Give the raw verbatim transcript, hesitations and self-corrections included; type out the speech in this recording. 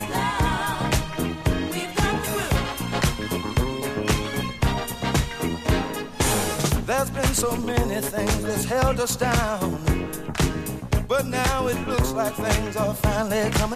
There's been so many things that's held us down, but now it looks like things are finally coming